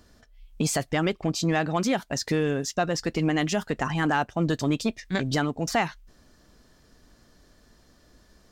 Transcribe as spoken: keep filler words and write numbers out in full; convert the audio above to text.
Et ça te permet de continuer à grandir, parce que c'est pas parce que t'es le manager que t'as rien à apprendre de ton équipe, mmh. et bien au contraire.